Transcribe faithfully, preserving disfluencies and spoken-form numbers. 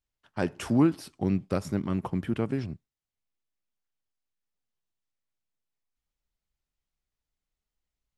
halt Tools und das nennt man Computer Vision.